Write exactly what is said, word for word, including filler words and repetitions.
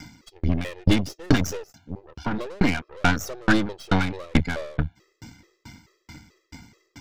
humanity did exist for millennia. Uh, some are even showing like uh,